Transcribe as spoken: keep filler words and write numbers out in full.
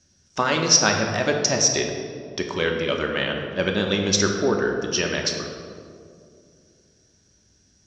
Finest I have ever tested, declared the other man, evidently Mister Porter, the gem expert.